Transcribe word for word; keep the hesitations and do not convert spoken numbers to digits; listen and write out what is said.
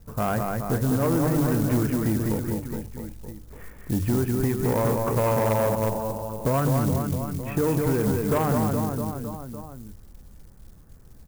Right? There's another name for the Jewish people. The Jewish people are called sons, children, sons.